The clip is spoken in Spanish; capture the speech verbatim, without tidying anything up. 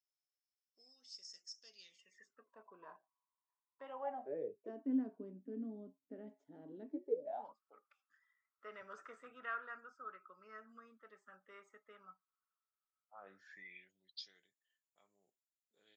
Uy, esa experiencia es espectacular. Pero bueno, Sí. ya te la cuento en otra charla que tengamos, porque tenemos que seguir hablando sobre comida, es muy interesante ese tema. Ay, sí, es muy chévere. Amo.